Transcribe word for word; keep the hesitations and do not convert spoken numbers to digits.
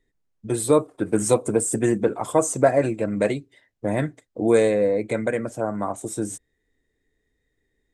بالظبط بالظبط، بس ب- بالاخص بقى الجمبري، فاهم؟ والجمبري مثلا مع صوص